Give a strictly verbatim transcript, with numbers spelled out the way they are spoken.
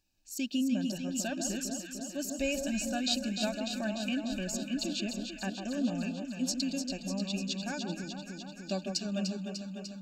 Seeking Mental Health Services was based on a study she conducted for an in-person internship at Illinois Institute of Technology in Chicago. Doctor Tillman